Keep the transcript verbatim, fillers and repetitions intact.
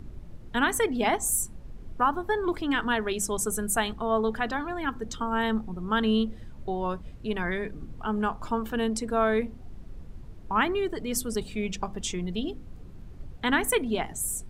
And I said yes, rather than looking at my resources and saying, oh, look, I don't really have the time or the money, or, you know, I'm not confident to go. I knew that this was a huge opportunity, and I said yes.